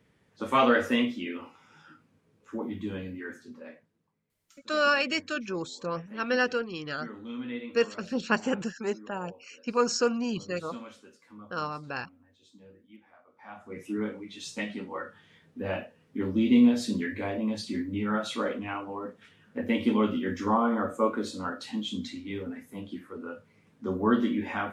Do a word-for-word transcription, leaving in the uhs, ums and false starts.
So, Father, I thank you for what you're doing in the earth today. Hai detto giusto, la melatonina per, per farti addormentare, tipo un sonnifero. No, vabbè. Pathway through it. We just thank you, Lord, that you're leading us and you're guiding us. You're near us right now, Lord. I thank you, Lord, that you're drawing our focus and our attention to you. And I thank you for the, the word that you have